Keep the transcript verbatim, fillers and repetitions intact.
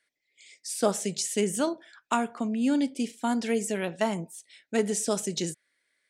Sausage Sizzle are community fundraiser events where the sausages